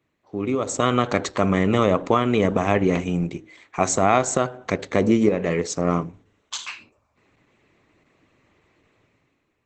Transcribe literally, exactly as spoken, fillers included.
Huliwa sana katika maeneo ya pwani ya bahari ya Hindi, hasa hasa katika jiji la Dar es Salaam.